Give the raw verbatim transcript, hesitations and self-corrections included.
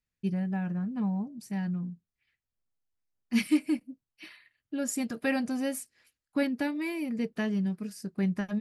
Mira, la verdad, no, o sea, no. Lo siento, pero entonces cuéntame el detalle, ¿no? Por eso, cuéntame